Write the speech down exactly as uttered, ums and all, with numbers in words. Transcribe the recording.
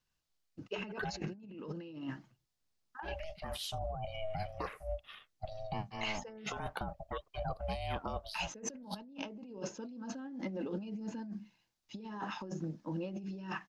في حاجه بتشدني للاغنيه يعني. احساس احساس المغني قادر يوصل لي مثلا ان الاغنيه دي مثلا فيها حزن، الاغنيه دي فيها